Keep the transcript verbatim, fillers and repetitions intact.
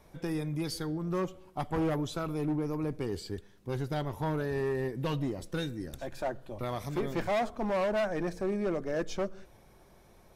Y en diez segundos has podido abusar del W P S. Puedes estar a lo mejor eh, dos días, tres días. Exacto. Trabajando. Fijaos como ahora en este vídeo lo que he hecho